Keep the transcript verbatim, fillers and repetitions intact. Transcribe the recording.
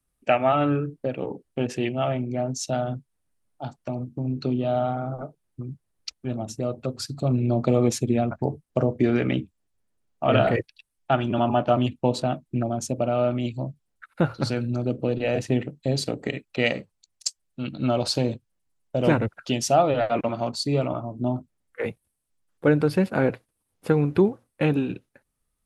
Está mal, pero perseguir una venganza hasta un punto ya mm, demasiado tóxico, no creo que sería algo propio de mí. Ok, Ahora, a mí no me han matado a mi esposa, no me han separado de mi hijo, entonces no te podría decir eso, que, que n- no lo sé, pero claro, quién sabe, a lo mejor sí, a lo mejor no. ok. Pero entonces, a ver, según tú, el,